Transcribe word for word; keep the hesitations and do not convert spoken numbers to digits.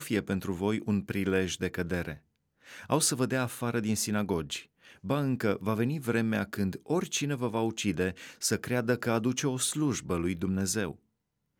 fie pentru voi un prilej de cădere. Au să vă dea afară din sinagogi. Ba încă va veni vremea când oricine vă va ucide să creadă că aduce o slujbă lui Dumnezeu.